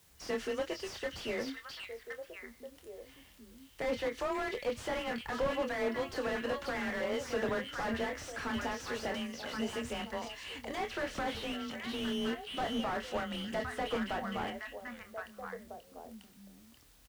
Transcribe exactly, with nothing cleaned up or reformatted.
So if we look at the script here, very straightforward. It's setting a, a global variable to whatever the parameter is, so the word projects, contacts, or settings in this example. And then it's refreshing the button bar for me, that second button bar.